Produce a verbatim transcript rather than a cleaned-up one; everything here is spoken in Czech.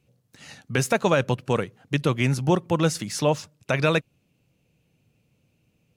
Bez takové podpory by to Günzburg podle svých slov tak daleko